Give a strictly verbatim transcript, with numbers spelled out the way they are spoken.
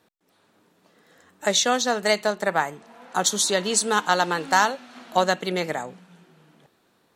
Això és el dret al treball, el socialisme elemental o de primer grau.